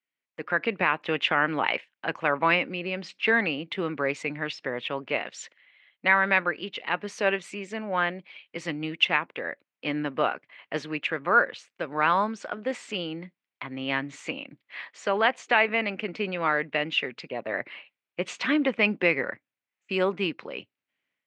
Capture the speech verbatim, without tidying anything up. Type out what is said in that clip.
The Crooked Path to a Charmed Life, a clairvoyant medium's journey to embracing her spiritual gifts. Now remember, each episode of season one is a new chapter in the book as we traverse the realms of the seen and the unseen. So let's dive in and continue our adventure together. It's time to think bigger, feel deeply,